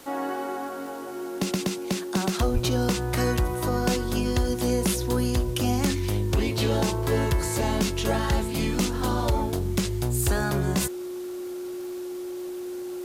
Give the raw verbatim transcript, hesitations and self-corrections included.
I'll hold your coat for you this weekend, read your books and drive you home. Summer's